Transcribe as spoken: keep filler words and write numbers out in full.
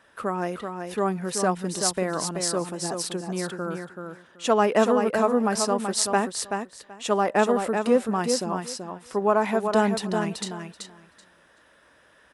cried, cried throwing herself throwing in despair, despair on a sofa, on a sofa that stood, that near, stood her. near her. Shall I ever Shall I recover ever my self-respect? Self Shall I ever Shall forgive, I ever forgive myself, myself for what I have, what done, I have tonight? done tonight?